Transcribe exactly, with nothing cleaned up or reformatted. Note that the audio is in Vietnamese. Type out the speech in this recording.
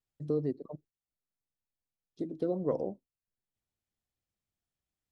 Tôi thì tôi không, chỉ chơi bóng rổ.